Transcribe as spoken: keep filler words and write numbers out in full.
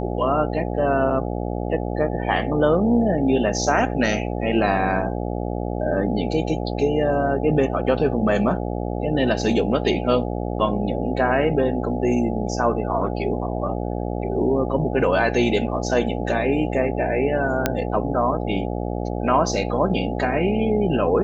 của các ờ, các các hãng lớn như là SaaS nè, hay là ờ, những cái cái cái ờ, cái bên họ cho thuê phần mềm á, cái nên là sử dụng nó tiện hơn. Còn những cái bên công ty sau thì họ kiểu họ kiểu có một cái đội i tê để mà họ xây những cái cái cái ờ, hệ thống đó, thì nó sẽ có những cái lỗi